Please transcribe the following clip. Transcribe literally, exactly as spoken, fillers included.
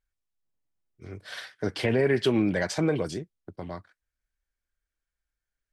음. 그래서 걔네를 좀 내가 찾는 거지. 그래서 막